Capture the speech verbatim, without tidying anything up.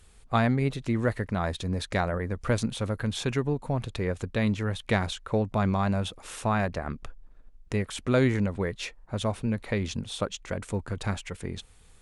I immediately recognized in this gallery the presence of a considerable quantity of the dangerous gas called by miners fire damp, the explosion of which has often occasioned such dreadful catastrophes.